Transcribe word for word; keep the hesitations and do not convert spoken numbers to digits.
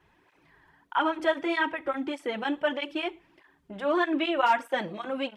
अब हम चलते हैं यहाँ पे सत्ताईस पर। देखिए जोहन बी वाटसन मनोविज्ञान